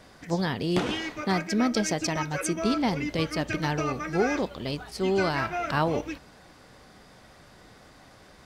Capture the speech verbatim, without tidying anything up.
不雅哩，那今嘛就是叫他们自己人对这边那路不路来做啊，搞。